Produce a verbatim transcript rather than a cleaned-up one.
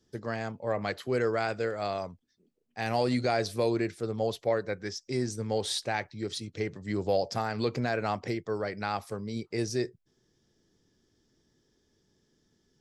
Instagram or on my Twitter rather. Um, and all you guys voted for the most part that this is the most stacked U F C pay-per-view of all time. Looking at it on paper right now, for me, is it?